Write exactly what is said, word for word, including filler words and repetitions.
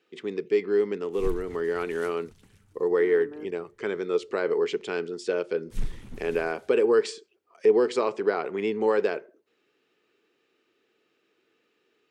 between the big room and the little room where you're on your own, or where you're, you know, kind of in those private worship times and stuff. And, and, uh, but it works, it works all throughout. And we need more of that.